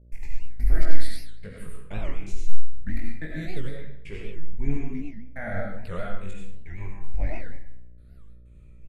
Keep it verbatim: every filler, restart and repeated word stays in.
will be at